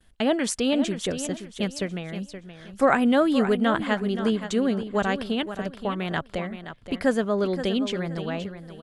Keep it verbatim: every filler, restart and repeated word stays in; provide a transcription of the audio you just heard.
I understand you, Joseph, answered Mary, for I know you would not have me leave doing what I can for the poor man up there, because of a little danger in the way.